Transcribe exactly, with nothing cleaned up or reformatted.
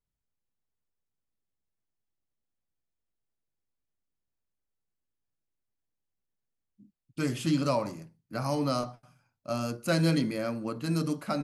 对，是一个道理。然后呢，呃，在那里面我真的都看